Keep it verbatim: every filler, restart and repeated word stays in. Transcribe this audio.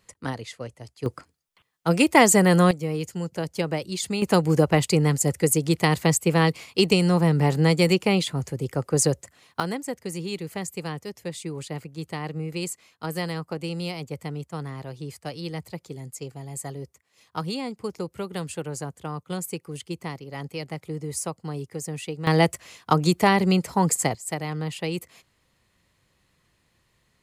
Már is folytatjuk. A gitárzene nagyjait mutatja be ismét a Budapesti Nemzetközi Gitárfesztivál idén november negyedike és hatodika között. A nemzetközi hírű fesztivált Eötvös József gitárművész, a Zeneakadémia egyetemi tanára hívta életre kilenc évvel ezelőtt. A hiánypótló programsorozatra a klasszikus gitár iránt érdeklődő szakmai közönség mellett a gitár mint hangszer szerelmeseit,